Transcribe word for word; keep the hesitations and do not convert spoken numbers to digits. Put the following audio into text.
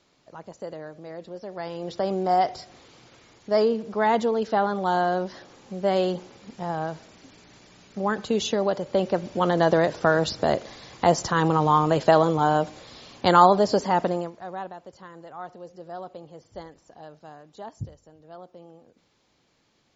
like I said, their marriage was arranged. They met. They gradually fell in love. They uh, weren't too sure what to think of one another at first, but as time went along, they fell in love. And all of this was happening right about the time that Arthur was developing his sense of uh, justice and developing